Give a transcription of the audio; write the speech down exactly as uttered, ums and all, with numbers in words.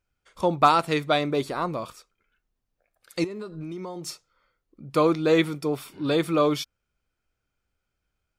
gewoon baat heeft bij een beetje aandacht. Ik denk dat niemand doodlevend of levenloos